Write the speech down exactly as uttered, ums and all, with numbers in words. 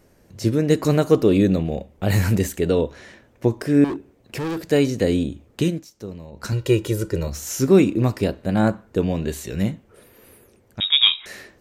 自分でこんなことを言うのもあれなんですけど、僕、協力隊時代、現地との関係築くのすごいうまくやったなって思うんですよね。